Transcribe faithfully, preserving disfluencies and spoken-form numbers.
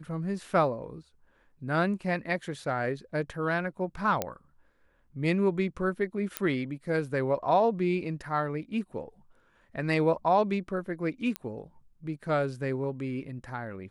from his fellows, none can exercise a tyrannical power. Men will be perfectly free because they will all be entirely equal, and they will all be perfectly equal because they will be entirely